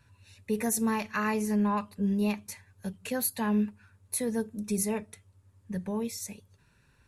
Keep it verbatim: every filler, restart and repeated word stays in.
Because my eyes are not yet accustomed to the desert, the boy said.